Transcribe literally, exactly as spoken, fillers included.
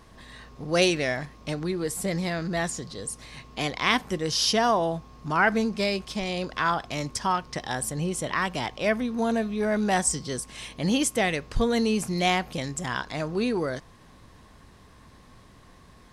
waiter, and we would send him messages. And after the show, Marvin Gaye came out and talked to us, and he said, I got every one of your messages. And he started pulling these napkins out, and we were